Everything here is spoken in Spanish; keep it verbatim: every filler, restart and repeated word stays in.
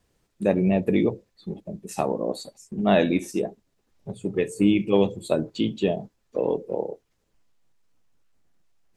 de harina de trigo. Son bastante sabrosas, una delicia. Con su quesito, su salchicha, todo, todo.